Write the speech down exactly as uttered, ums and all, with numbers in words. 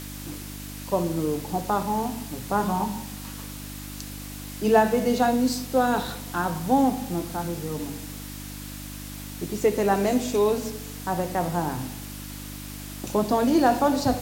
comme nos grands-parents, nos parents. Il avait déjà une histoire avant notre arrivée au monde. Et puis c'était la même chose avec Abraham. Quand on lit la fin du chapitre